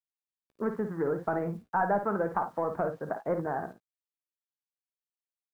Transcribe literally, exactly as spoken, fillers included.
which is really funny. Uh, that's one of their top four posts about, in the